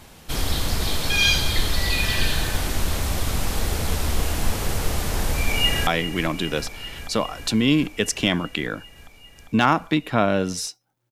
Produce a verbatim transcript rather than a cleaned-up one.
I, we don't do this. So to me, it's camera gear. Not because